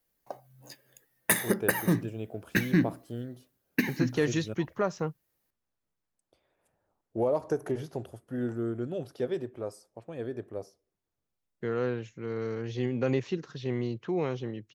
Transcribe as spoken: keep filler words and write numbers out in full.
Hôtel, petit déjeuner compris, parking, Peut-être qu'il y a très juste bien. plus de place, hein. Ou alors peut-être que juste on trouve plus le, le nom, parce qu'il y avait des places. Franchement, il y avait des places. Que là, je le- j'ai mis- dans les filtres, j'ai mis tout, hein. J'ai mis